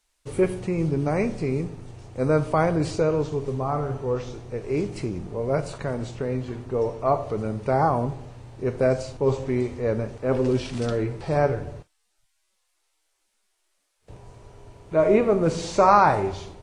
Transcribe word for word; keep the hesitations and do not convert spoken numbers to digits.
fifteen to nineteen, and then finally settles with the modern course at eighteen. Well, that's kind of strange to go up and then down if that's supposed to be an evolutionary pattern. Now, even the size